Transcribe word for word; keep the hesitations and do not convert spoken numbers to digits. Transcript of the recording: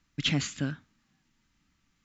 Chester